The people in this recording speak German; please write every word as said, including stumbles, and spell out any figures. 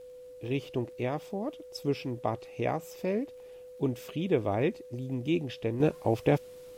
Richtung Erfurt zwischen Bad Hersfeld und Friedewald liegen Gegenstände auf der